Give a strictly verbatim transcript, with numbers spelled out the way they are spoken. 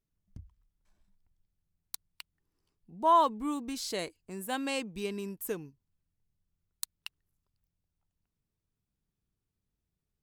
Ball blue bi hyɛ ndzɛmba ebien ntam.